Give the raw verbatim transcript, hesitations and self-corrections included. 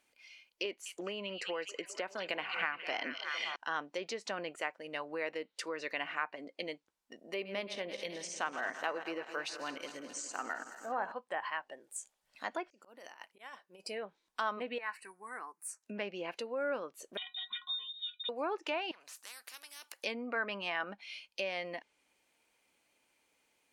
it's leaning towards it's definitely going to happen. Um, they just don't exactly know where the tours are going to happen. And it, they mentioned in the summer. That would be the first one is in the summer. Oh, I hope that happens. I'd like to go to that. Yeah, me too. Um, maybe after Worlds. Maybe after Worlds. The World Games. They're coming up in Birmingham in